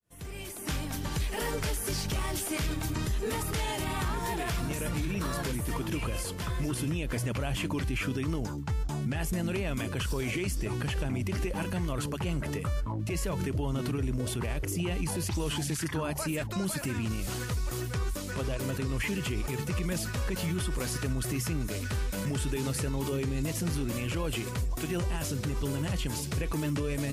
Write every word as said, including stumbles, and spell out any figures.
Nėra eilinis politikų triukas. Mūsų niekas neprašė kurti šių dainų. Mes nenorėjome kažko įžeisti, kažkam įtikti ar kam nors pakenkti. Tiesiog tai buvo natūrali mūsų reakcija į susiklošusią situaciją mūsų tėvynėje. Padarėme tai nuoširdžiai ir tikimės, kad jūs suprasite mus teisingai. Mūsų dainose naudojami necenzūriniai žodžiai, todėl esant nepilnamečiams rekomenduojame